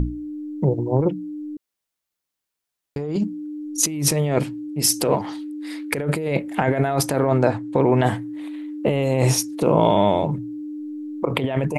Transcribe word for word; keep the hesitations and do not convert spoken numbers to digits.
Amor. Ok. Sí, señor. Esto. Creo que ha ganado esta ronda por una. Esto. Porque ya me tengo